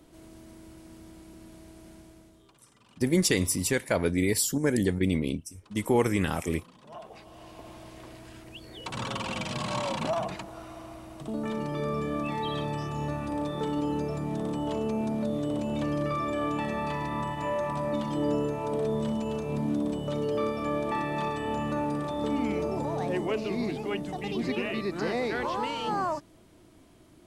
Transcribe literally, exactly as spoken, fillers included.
De Vincenzi cercava di riassumere gli avvenimenti, di coordinarli.